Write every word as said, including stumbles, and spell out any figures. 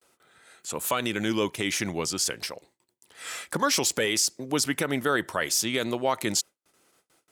So finding a new location was essential. Commercial space was becoming very pricey, and the walk-in